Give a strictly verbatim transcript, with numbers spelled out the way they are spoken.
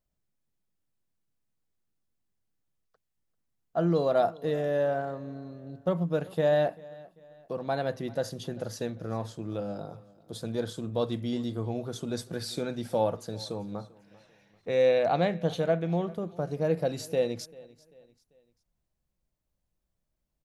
Allora, ehm, proprio perché ormai la mia attività si incentra sempre, no, sul, possiamo dire, sul bodybuilding o comunque sull'espressione di forza, insomma. Eh, a me piacerebbe molto praticare calisthenics.